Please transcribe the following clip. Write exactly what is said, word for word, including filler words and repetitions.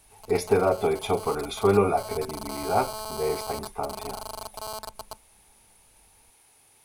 Este dato echó por el suelo la credibilidad de esta instancia.